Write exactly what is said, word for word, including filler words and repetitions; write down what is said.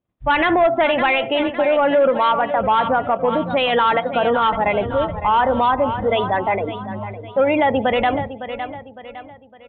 பண மோசடி வழக்கில் திருவள்ளூர் மாவட்ட பாஜக பொதுச் செயலாளர் கருணாகரனுக்கு ஆறு மாதம் சிறை தண்டனை. தொழிலதிபரிடம்